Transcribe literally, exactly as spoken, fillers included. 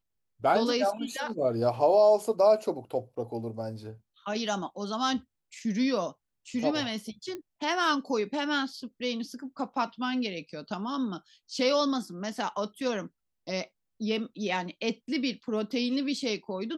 Bence yanlışlık Dolayısıyla var ya. Hava alsa daha çabuk toprak olur bence. hayır ama o zaman çürüyor. Tamam. Çürümemesi için hemen koyup hemen spreyini sıkıp kapatman gerekiyor, tamam mı? Şey olmasın mesela, atıyorum e, yem, yani etli bir proteinli bir şey koydun,